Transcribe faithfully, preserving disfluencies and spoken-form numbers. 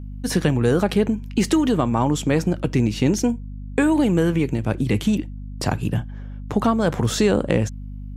til Remoulade-raketten. I studiet var Magnus Madsen og Dennis Jensen. Øvrige medvirkende var Ida Kiel. Tak, Ida. Programmet er produceret af